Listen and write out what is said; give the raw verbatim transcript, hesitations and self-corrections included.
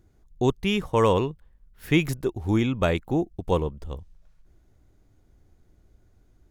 অতি সৰল ফিক্সড-হুইল বাইকো উপলব্ধ।